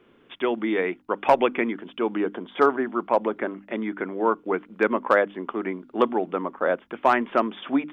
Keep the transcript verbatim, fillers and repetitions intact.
still be a Republican, you can still be a conservative Republican, and you can work with Democrats, including liberal Democrats, to find some sweet